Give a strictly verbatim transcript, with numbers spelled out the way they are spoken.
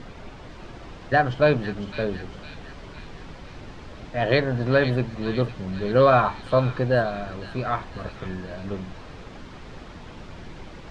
لا مش لايبزيج، مش لايبزيج، يعني غير لايبزيج ودورتموند اللي هو حصان كده وفيه احمر في اللون.